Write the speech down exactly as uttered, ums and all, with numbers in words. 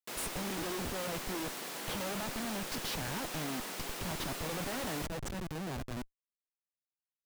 and you really feel like you care about them enough to chat and catch up a little bit, and that's what I'm doing out of them.